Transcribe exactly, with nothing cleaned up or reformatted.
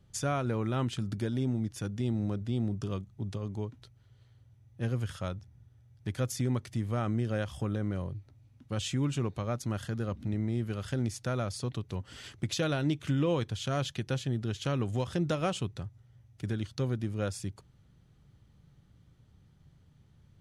צא לעולם של דגלים ומצעדים ומדים ודרג, ודרגות. ערב אחד, לקראת סיום הכתיבה, אמיר היה חולה מאוד. והשיעול שלו פרץ מהחדר הפנימי, ורחל ניסתה לעשות אותו. ביקשה להעניק לו את השעה השקטה שנדרשה לו, והוא אכן דרש אותה, כדי לכתוב את דברי הסיכום.